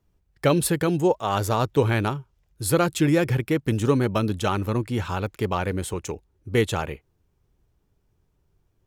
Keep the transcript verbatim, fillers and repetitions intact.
کم سے کم وہ آزاد تو ہیں نا؟ ذرا چڑیا گھر کے پنجروں میں بند جانوروں کی حالت کے بارے میں سوچو، بے چارے!